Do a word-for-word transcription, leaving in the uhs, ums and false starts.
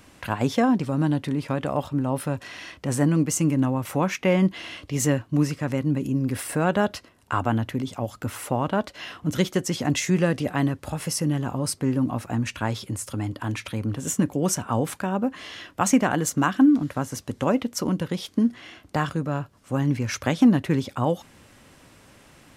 Streicher. Die wollen wir natürlich heute auch im Laufe der Sendung ein bisschen genauer vorstellen. Diese Musiker werden bei Ihnen gefördert, aber natürlich auch gefordert und richtet sich an Schüler, die eine professionelle Ausbildung auf einem Streichinstrument anstreben. Das ist eine große Aufgabe. Was Sie da alles machen und was es bedeutet zu unterrichten, darüber wollen wir sprechen. Natürlich auch